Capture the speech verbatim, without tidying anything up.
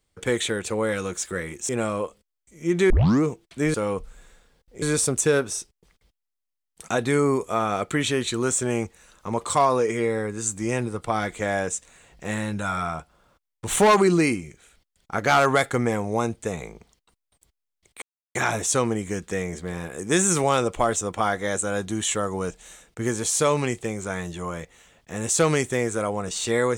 picture to where it looks great. You know, you do these. So these are just some tips. I do uh, appreciate you listening. I'm going to call it here. This is the end of the podcast. And uh, before we leave, I got to recommend one thing. God, there's so many good things, man. This is one of the parts of the podcast that I do struggle with because there's so many things I enjoy. And there's so many things that I want to share with